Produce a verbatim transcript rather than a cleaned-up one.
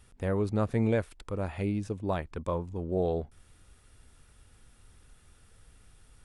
There was nothing left but a haze of light above the wall.